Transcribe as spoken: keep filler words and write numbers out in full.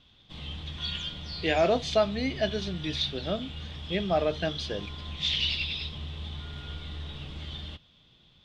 Yeɛreḍ Sami ad asen-d-yessefhem i meṛṛa tamsalt.